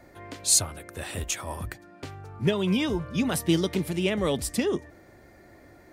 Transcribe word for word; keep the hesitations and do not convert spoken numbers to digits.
Sonic the Hedgehog. Knowing you, you must be looking for the emeralds too.